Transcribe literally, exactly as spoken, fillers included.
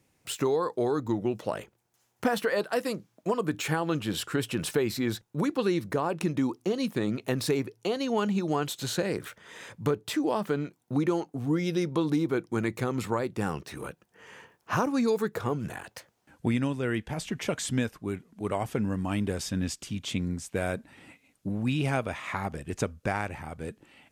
Store or Google Play. Pastor Ed, I think one of the challenges Christians face is we believe God can do anything and save anyone He wants to save. But too often, we don't really believe it when it comes right down to it. How do we overcome that? Well, you know, Larry, Pastor Chuck Smith would, would often remind us in his teachings that we have a habit. It's a bad habit.